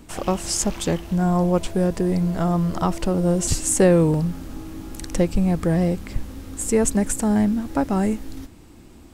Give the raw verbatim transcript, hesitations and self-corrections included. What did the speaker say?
off subject now what we are doing um, after this, so taking a break. See us next time. Bye bye.